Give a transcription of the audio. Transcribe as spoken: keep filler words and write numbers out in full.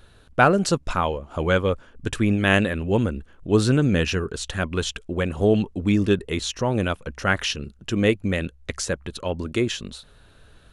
Balance of power, however, between man and woman was in a measure established when home wielded a strong enough attraction to make men accept its obligations.